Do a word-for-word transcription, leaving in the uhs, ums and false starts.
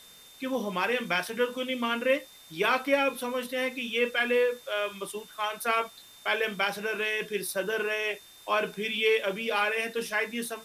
कि वो हमारे एम्बेसडर को नहीं मान रहे, या क्या आप समझते हैं कि ये पहले मसूद खान साहब पहले एम्बेसडर रहे, फिर सदर रहे और फिर ये अभी आ रहे हैं, तो शायद ये सब